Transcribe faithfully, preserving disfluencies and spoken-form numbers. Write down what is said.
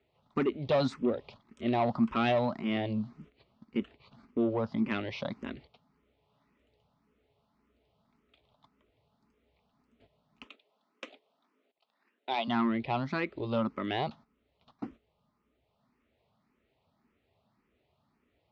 but it does work. And I will compile, and it will work in Counter-Strike then. Alright, now we're in Counter-Strike. We'll load up our map.